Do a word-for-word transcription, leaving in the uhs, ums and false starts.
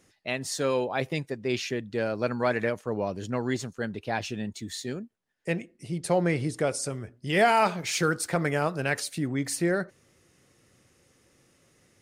And so I think that they should uh, let him ride it out for a while. There's no reason for him to cash it in too soon. And he told me he's got some, yeah, shirts coming out in the next few weeks here.